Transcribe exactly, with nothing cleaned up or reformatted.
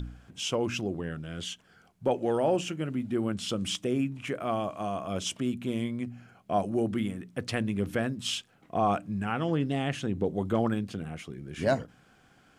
social awareness. But we're also going to be doing some stage uh, uh, speaking. Uh, we'll be attending events, uh, not only nationally, but we're going internationally this yeah. year.